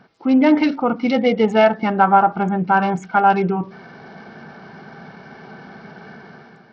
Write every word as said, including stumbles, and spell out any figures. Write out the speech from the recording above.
Quindi anche il cortile dei deserti andava a rappresentare in scala ridotta.